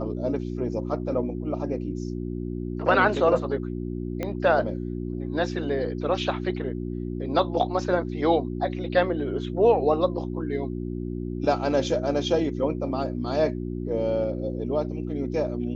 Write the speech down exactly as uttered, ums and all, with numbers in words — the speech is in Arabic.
الالف فريزر حتى لو من كل حاجه كيس. طب انا عندي سؤال يا صديقي، انت تمام. من الناس اللي ترشح فكره ان اطبخ مثلا في يوم اكل كامل للاسبوع ولا اطبخ كل يوم؟ لا انا شا... انا شايف لو انت مع... معاك الوقت ممكن يتاح